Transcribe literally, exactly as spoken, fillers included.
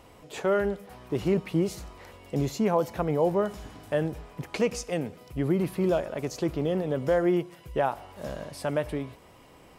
Turn the heel piece and you see how it's coming over and it clicks in. You really feel like, like it's clicking in in a very yeah, uh, symmetric